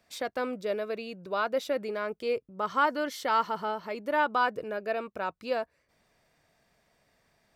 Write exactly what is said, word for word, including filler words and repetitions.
शतं जनवरी द्वादश दिनाङ्के बहादुर् शाहः हैदराबाद् नगरं प्राप्य